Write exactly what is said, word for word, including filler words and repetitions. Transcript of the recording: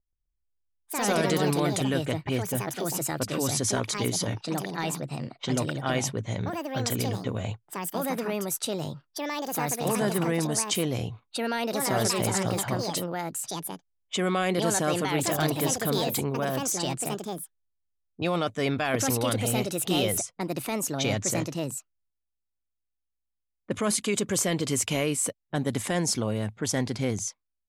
Sarah didn't want to look at Peter, but forced herself to do so. She locked eyes with him eyes with him until he looked away. Although the room was chilly, Although the room was chilly, she reminded herself of Rita Anker's comforting words. She reminded herself of Rita Anker's comforting words. She had said, "You're not the embarrassing one here. He is," and the defense lawyer presented his. The prosecutor presented his case, and the defense lawyer presented his.